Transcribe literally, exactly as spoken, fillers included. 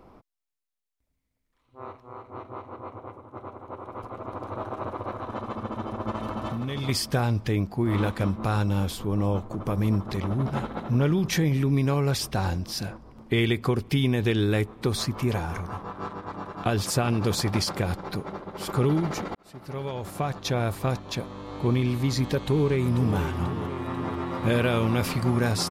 Nell'istante in cui la campana suonò cupamente l'una, una luce illuminò la stanza e le cortine del letto si tirarono. Alzandosi di scatto, Scrooge si trovò faccia a faccia con il visitatore inumano. Era una figura